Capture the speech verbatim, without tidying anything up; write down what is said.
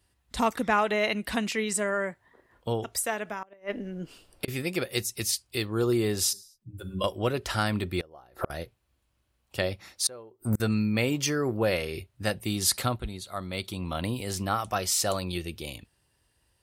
talk about it, and countries are well, upset about it. And if you think about it, it's it's it really is the what a time to be alive, right? Okay, so the major way that these companies are making money is not by selling you the game.